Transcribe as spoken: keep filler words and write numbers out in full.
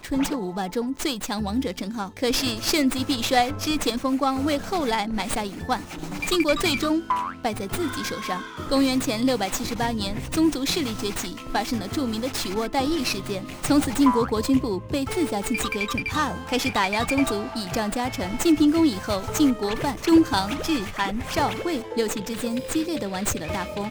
春秋五霸中最强王者称号，可是盛极必衰，之前风光为后来埋下隐患，晋国最终败在自己手上。公元前六百七十八年，宗族势力崛起，发生了著名的曲沃代邑事件，从此晋国国君部被自家亲戚给整怕了，开始打压宗族，以仗家成。晋平公以后，晋国范、中行、至、韩、赵、魏六亲之间激烈的玩起了大风。